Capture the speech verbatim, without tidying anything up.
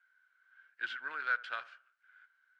Is it really that tough?